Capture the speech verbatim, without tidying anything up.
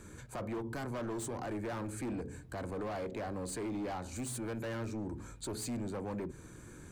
Fabio Carvalho sont arrivés en file. Carvalho a été annoncé il y a juste vingt et un jours, sauf si nous avons des